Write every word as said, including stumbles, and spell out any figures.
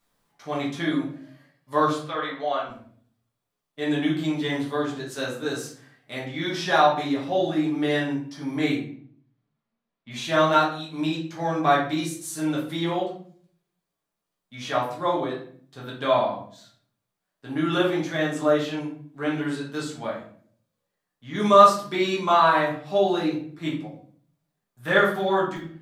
twenty-two, verse thirty-one. In the New King James Version it says this, "And you shall be holy men to me. You shall not eat meat torn by beasts in the field. You shall throw it to the dogs." The New Living Translation renders it this way: "You must be my holy people. Therefore do